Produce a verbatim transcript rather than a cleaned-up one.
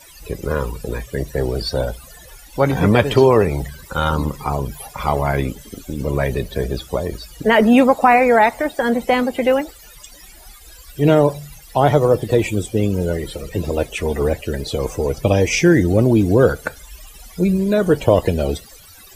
it now, and I think there was a, what do you a maturing um, of how I related to his plays. Now, do you require your actors to understand what you're doing? You know, I have a reputation as being a very sort of intellectual director and so forth, but I assure you, when we work, we never talk in those